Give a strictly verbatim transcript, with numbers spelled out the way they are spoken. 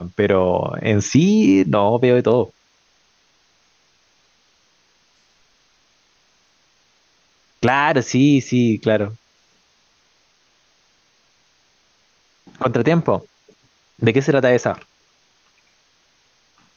Pero en sí, no, veo de todo. Claro, sí, sí, claro. Contratiempo. ¿De qué se trata esa?